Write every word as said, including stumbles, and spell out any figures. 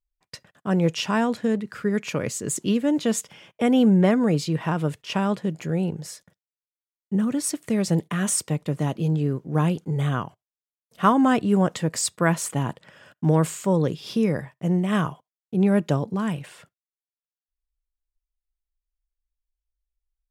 on your childhood career choices, even just any memories you have of childhood dreams. Notice if there's an aspect of that in you right now. How might you want to express that more fully here and now in your adult life?